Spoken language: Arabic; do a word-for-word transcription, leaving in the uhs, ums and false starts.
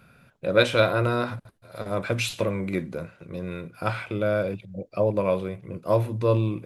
يا باشا انا أنا بحب الشطرنج جدا، من احلى اه والله العظيم من افضل